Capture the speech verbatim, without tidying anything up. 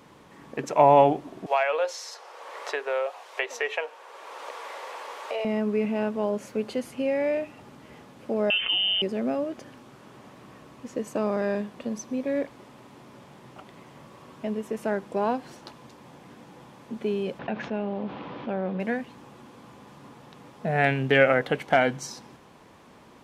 It's all wireless to the base station. And we have all switches here for user mode. This is our transmitter. And this is our gloves, the accelerometer. And there are touch pads